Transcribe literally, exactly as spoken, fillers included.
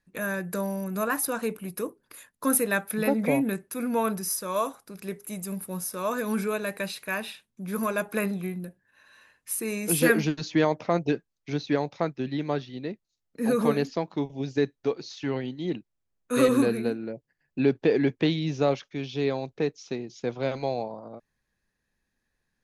euh, dans, dans la soirée plutôt. Quand c'est la pleine D'accord. lune, tout le monde sort, toutes les petites enfants sortent et on joue à la cache-cache durant la pleine lune. C'est, c'est Je, un... je suis en train de, je suis en train de l'imaginer en Oui, connaissant que vous êtes do- sur une île. Et le, le, oui, le, le pa- le paysage que j'ai en tête, c'est, c'est vraiment